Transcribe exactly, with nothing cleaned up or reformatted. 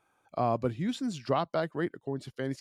Uh, but Houston's drop back rate, according to Fantasy